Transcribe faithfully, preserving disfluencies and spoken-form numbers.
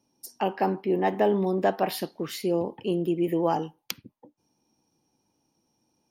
El Campionat del món de persecució individual.